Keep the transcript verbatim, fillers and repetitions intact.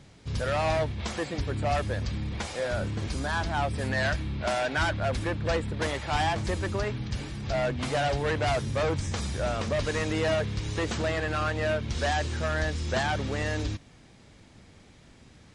They're all fishing for tarpon. Yeah, there's a mat house in there. Uh, not a good place to bring a kayak typically. Uh, you gotta worry about boats uh, bumping into you, fish landing on you, bad currents, bad wind.